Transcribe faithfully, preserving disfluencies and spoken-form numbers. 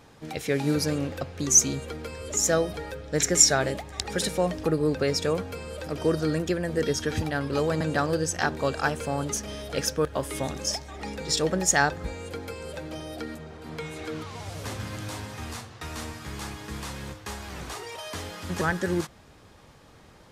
if you're using a P C. So let's get started. First of all, go to Google Play Store or go to the link given in the description down below and download this app called iFonts Expert of Fonts. Just open this app. Grant the root